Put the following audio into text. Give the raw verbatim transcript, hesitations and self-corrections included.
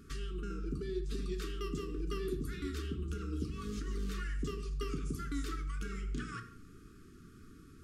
Animal, it made it to your animal.